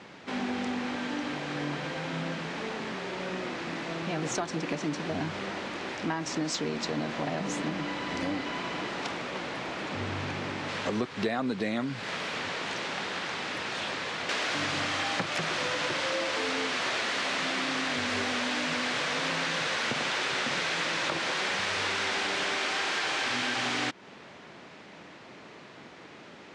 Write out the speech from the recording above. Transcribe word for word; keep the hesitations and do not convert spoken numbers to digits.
Yeah, we're starting to get into the mountainous region of Wales now. Yeah. A look down the dam.